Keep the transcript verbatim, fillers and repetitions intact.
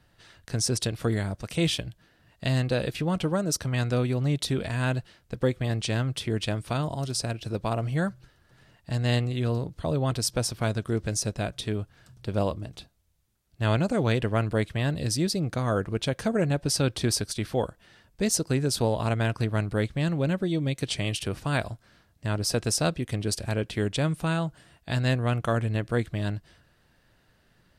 consistent for your application. And uh, if you want to run this command, though, you'll need to add the Brakeman gem to your gem file. I'll just add it to the bottom here. And then you'll probably want to specify the group and set that to development. Now, another way to run Brakeman is using guard, which I covered in episode two sixty-four. Basically, this will automatically run Brakeman whenever you make a change to a file. Now, to set this up, you can just add it to your gem file and then run guard init Brakeman.